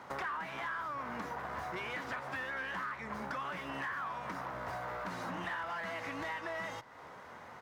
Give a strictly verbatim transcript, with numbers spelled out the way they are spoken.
going on. It's just feel like I'm going down. Nobody can let me.